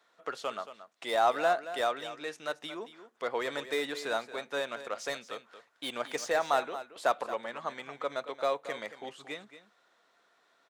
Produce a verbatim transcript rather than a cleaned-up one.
persona que habla que habla inglés nativo, pues obviamente ellos se dan cuenta de nuestro acento, y no es que sea malo, o sea, por lo menos a mí nunca me ha tocado que me juzguen